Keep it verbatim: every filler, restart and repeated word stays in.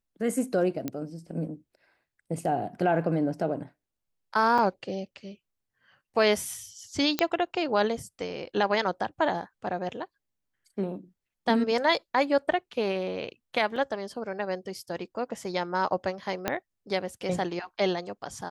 Es histórica, entonces también está, te la recomiendo, está buena. Ah, ok, ok. Pues sí, yo creo que igual este, la voy a anotar para, para verla. Sí. Mm, También hay, hay otra que, que habla también sobre un evento histórico que se llama Oppenheimer. Ya ves que sí. salió el año pasado.